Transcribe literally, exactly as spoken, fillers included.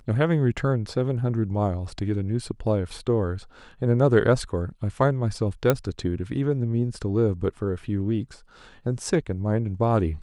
Now, having returned seven hundred miles to get a new supply of stores and another escort, I find myself destitute of even the means to live but for a few weeks, and sick in mind and body.